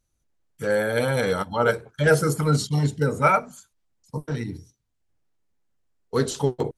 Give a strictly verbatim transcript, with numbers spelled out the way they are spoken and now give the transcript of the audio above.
É, agora, essas transições pesadas são terríveis. Oi, desculpa.